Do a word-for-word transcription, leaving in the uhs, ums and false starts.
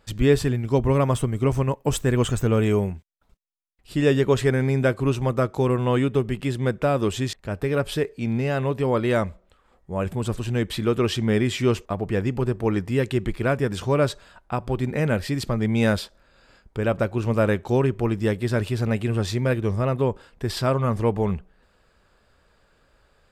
ες μπι ες ελληνικό πρόγραμμα, στο μικρόφωνο ο Στέργος Καστελωρίου. χίλια διακόσια ενενήντα κρούσματα κορονοϊού τοπικής μετάδοσης κατέγραψε η Νέα Νότια Ουαλία. Ο αριθμός αυτός είναι ο υψηλότερος ημερήσιος από οποιαδήποτε πολιτεία και επικράτεια της χώρας από την έναρξη της πανδημίας. Πέρα από τα κρούσματα ρεκόρ, οι πολιτιακές αρχές ανακοίνωσαν σήμερα και τον θάνατο τεσσάρων ανθρώπων.